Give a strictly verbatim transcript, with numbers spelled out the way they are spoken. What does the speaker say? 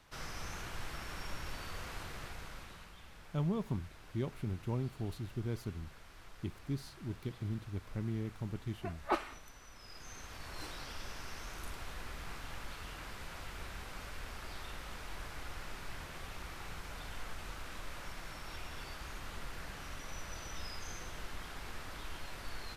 And welcome the option of joining forces with Essendon, if this would get them into the Premier competition.